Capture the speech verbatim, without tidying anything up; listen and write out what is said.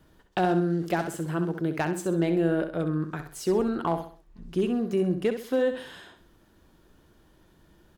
ähm, gab es in Hamburg eine ganze Menge ähm, Aktionen, auch gegen den Gipfel.